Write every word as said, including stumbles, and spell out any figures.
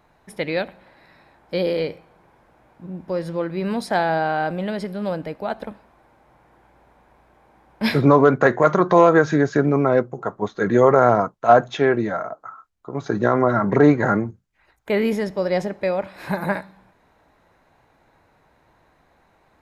exterior. Eh, pues volvimos a mil novecientos noventa y cuatro. Pues noventa y cuatro todavía sigue siendo una época posterior a Thatcher y a, ¿cómo se llama? Reagan. ¿Qué dices? ¿Podría ser peor?